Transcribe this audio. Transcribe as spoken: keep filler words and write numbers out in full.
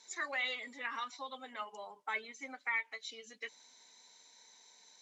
her way into the household of a noble by using the fact that she is a dis-